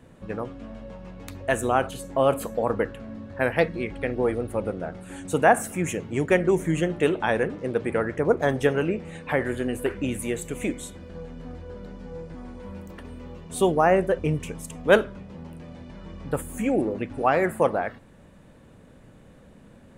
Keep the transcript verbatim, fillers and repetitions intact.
you know, as large as Earth's orbit. Heck, it can go even further than that. So that's fusion. You can do fusion till iron in the periodic table, and generally hydrogen is the easiest to fuse. So why the interest? Well, the fuel required for that